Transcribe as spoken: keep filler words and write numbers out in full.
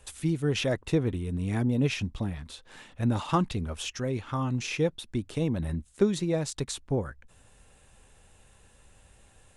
Feverish activity in the ammunition plants, and the hunting of stray Han ships became an enthusiastic sport.